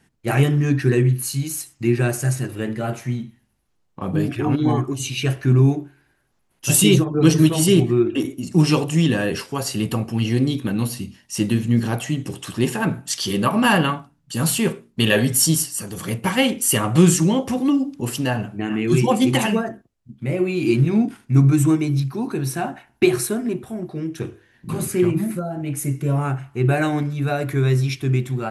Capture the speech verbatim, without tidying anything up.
Il n'y a rien de mieux que la huit six. Déjà, ça, ça devrait être gratuit Ah ben ou au clairement, moins hein. aussi cher que l'eau. Tu Enfin, c'est le sais, genre de moi je me réforme qu'on disais, veut. et- aujourd'hui, là, je crois, c'est les tampons ioniques, maintenant c'est c'est devenu gratuit pour toutes les femmes, ce qui est normal, hein, bien sûr. Mais la huit six, ça devrait être pareil. C'est un besoin pour nous, au final. Non, mais Un besoin oui. Et tu vital. vois, mais oui, et nous, nos besoins médicaux, comme ça, personne ne les prend en compte. Quand Ben, c'est les clairement. femmes, et cetera, et ben là, on y va que vas-y, je te mets tout gratuit.